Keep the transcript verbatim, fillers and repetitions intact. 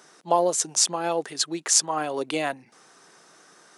Mollison smiled his weak smile again.